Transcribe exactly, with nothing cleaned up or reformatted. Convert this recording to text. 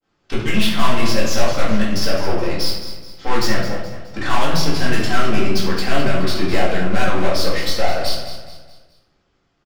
The British colonies had self-government in several ways. For example, the colonists attended town meetings where town members could gather no matter what social status.